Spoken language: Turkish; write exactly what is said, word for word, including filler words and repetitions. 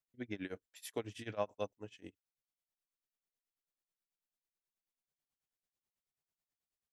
gibi geliyor. Psikolojiyi rahatlatma şeyi.